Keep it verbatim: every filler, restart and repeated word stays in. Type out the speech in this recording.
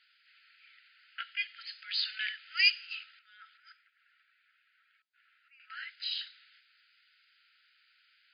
Update po sa personal. Uy! Batch.